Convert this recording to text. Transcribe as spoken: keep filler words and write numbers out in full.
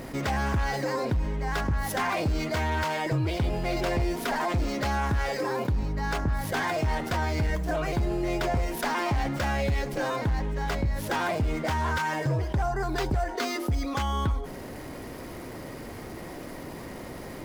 Saidalo, saidalo, minni gai saidalo. Sayata yeto, minni gai sayata yeto. Saidalo, mi loro me joldi fima.